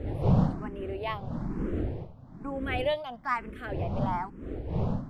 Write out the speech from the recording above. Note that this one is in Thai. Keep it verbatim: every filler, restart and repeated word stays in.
วันนี้หรือยังรู้ไหมเรื่องนั้นกลายเป็นข่าวใหญ่ไปแล้ว